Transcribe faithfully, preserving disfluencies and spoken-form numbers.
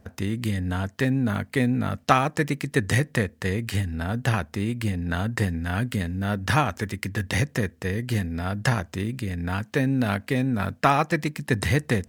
ती घेना तेन्ना केन्ना ता तेती कितें धेते ते घेना धाती घेना धेना घेना धा तेती कितें धेते ते घेना धाती घेना तेन्ना केन्ना ता तेती कितें धेते